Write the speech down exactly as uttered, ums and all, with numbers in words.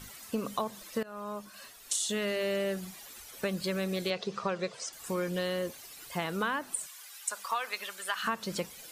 im o to, czy będziemy mieli jakikolwiek wspólny temat, cokolwiek, żeby zahaczyć jak